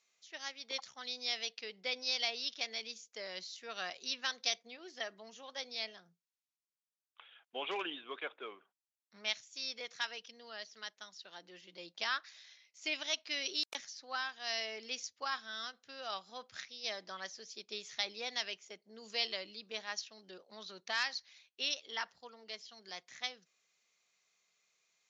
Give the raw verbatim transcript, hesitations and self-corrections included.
Je suis ravie d'être en ligne avec euh, Daniel Haïk, analyste euh, sur euh, I vingt-quatre News. Euh, Bonjour Daniel. Bonjour Lise, Boker Tov. Merci d'être avec nous euh, ce matin sur Radio Judaïka. C'est vrai que hier soir, euh, l'espoir a un peu euh, repris euh, dans la société israélienne avec cette nouvelle euh, libération de onze otages et la prolongation de la trêve